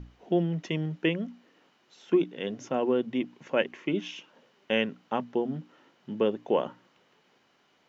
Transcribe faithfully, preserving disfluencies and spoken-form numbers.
Hum Chim Peng, Sweet and Sour Deep Fried Fish and Apom Berkuah